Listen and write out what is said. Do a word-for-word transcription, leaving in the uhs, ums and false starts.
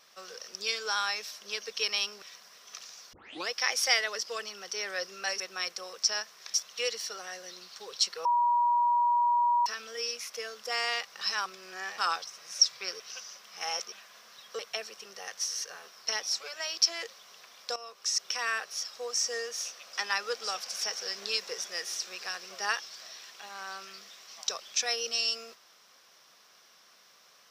New life, new beginning. Like I said, I was born in Madeira with my daughter. It's a beautiful island in Portugal. Family still there. Um, heart is really head. Everything that's uh, pets related. Dogs, cats, horses. And I would love to settle a new business regarding that. Um, dog training.